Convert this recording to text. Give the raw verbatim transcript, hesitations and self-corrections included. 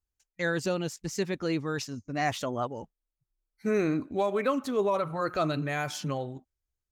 Arizona specifically versus the national level? Hmm. Well, we don't do a lot of work on the national